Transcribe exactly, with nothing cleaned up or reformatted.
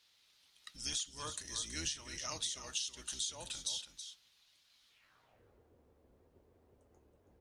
This work is usually outsourced to consultants.